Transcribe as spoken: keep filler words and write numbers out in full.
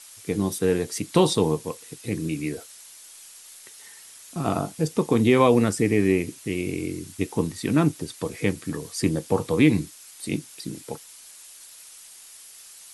que no ser exitoso en mi vida. Uh, esto conlleva una serie de, de, de condicionantes. Por ejemplo, si me porto bien, ¿sí? Si me porto